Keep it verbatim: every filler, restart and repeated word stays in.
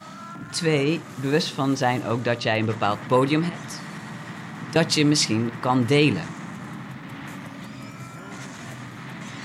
Twee, bewust van zijn ook dat jij een bepaald podium hebt. Dat je misschien kan delen.